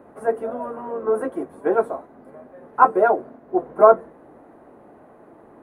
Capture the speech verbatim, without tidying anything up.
aqui no, no, nas equipes. Veja só. Abel, o próprio